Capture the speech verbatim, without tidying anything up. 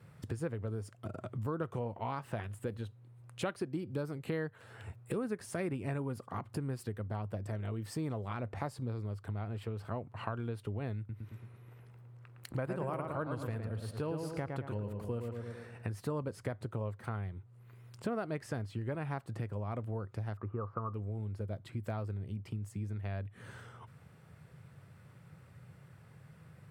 specific, but this uh, vertical offense that just chucks it deep, doesn't care. It was exciting, and it was optimistic about that time. Now, we've seen a lot of pessimism that's come out, and it shows how hard it is to win. But I think I a lot of Cardinals fans are still skeptical of Cliff and still a bit skeptical of Keim. Some of that makes sense. You're going to have to take a lot of work to have to heal some of the wounds that that two thousand eighteen season had.